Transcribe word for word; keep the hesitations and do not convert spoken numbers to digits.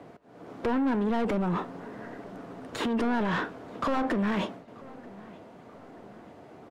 どんな未来でも君となら怖くない。